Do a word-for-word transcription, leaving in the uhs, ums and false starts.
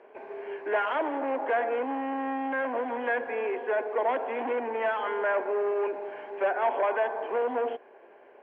لعمرك إنهم لفي سكرتهم يعمهون فأخذتهم